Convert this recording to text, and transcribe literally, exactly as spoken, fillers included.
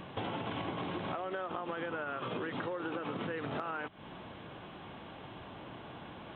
I don't know how am I going to record this at the same time.